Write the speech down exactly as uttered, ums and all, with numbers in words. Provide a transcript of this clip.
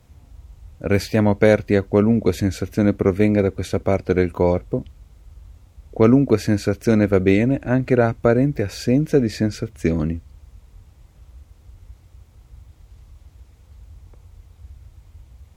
Restiamo aperti a qualunque sensazione provenga da questa parte del corpo. Qualunque sensazione va bene, anche la apparente assenza di sensazioni.